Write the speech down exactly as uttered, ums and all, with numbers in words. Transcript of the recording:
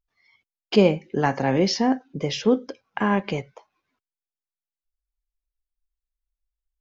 que la travessa de sud a aquest.